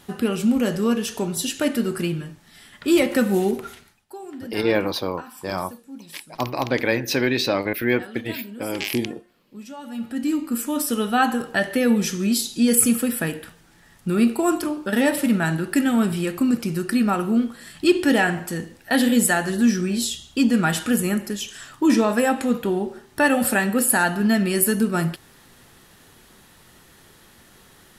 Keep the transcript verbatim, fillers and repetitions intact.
pelos moradores como suspeito do crime e acabou condenado Eher oder so, à força ja. por isso. An, an der Grenze würde ich sagen. Früher bin ich äh, viel... O jovem pediu que fosse levado até o juiz e assim foi feito. No encontro, reafirmando que não havia cometido crime algum e perante as risadas do juiz e demais presentes, o jovem apontou para um frango assado na mesa do banquete.